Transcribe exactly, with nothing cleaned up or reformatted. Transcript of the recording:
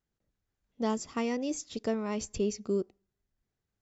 does Hainanese Chicken Rice taste good